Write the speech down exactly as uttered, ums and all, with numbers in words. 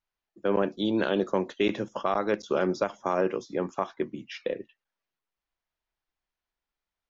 Wenn man ihnen eine konkrete Frage zu einem Sachverhalt aus ihrem Fachgebiet stellt.